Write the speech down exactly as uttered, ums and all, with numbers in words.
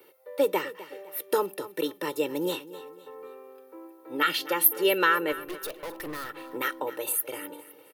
Teda v tomto prípade mne. Našťastie máme v byte okná na obe strany.